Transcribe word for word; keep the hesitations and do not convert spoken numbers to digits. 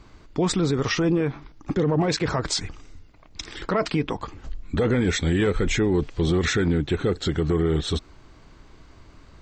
после завершения первомайских акций. Краткий итог. Да, конечно. Я хочу вот по завершению тех акций, которые состоялись